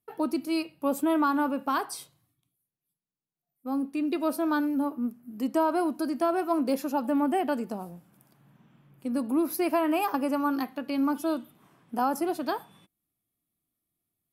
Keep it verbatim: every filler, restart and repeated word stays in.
প্রতিটি প্রশ্নের মান হবে পাঁচ এবং তিনটি প্রশ্নের মান দিতে হবে, উত্তর দিতে হবে এবং দেড়শো শব্দের মধ্যে এটা দিতে হবে। কিন্তু গ্রুপ সি এখানে নেই, আগে যেমন একটা টেন মার্কসও দেওয়া ছিল সেটা